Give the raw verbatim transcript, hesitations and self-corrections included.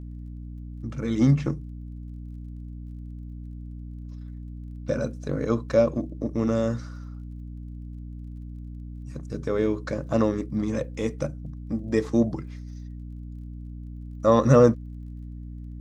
Relincho. Espérate, te voy a buscar u- u- una. Ya, ya te voy a buscar. Ah, no, mi- mira, esta. De fútbol. No, no,